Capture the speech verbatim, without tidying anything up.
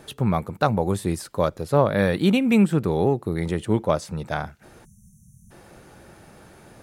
싶은 만큼 딱 먹을 수 있을 것 같아서 예, 일 인 빙수도 그 굉장히 좋을 것 같습니다.